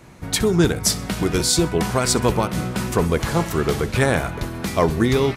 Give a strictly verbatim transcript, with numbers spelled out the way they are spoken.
Two minutes with a simple press of a button from the comfort of the cab. A real